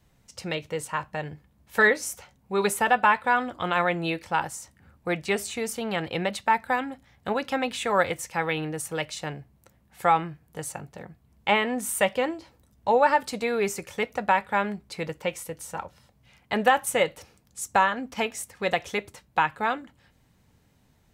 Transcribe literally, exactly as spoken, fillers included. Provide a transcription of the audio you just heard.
to make this happen. First, we will set a background on our new class. We're just choosing an image background, and we can make sure it's covering the selection from the center. And second, all we have to do is to clip the background to the text itself. And that's it. Span text with a clipped background.